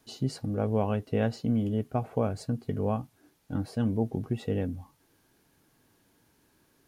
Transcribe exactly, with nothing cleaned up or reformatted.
Celui-ci semble avoir été assimilé parfois à saint Éloi, un saint beaucoup plus célèbre.